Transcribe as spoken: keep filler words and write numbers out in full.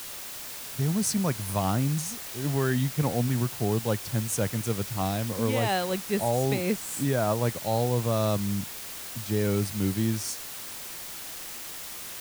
they almost seem like vines where you can only record like ten seconds of a time, or yeah, like, like disc all, space. Yeah, like all of um, J O's movies.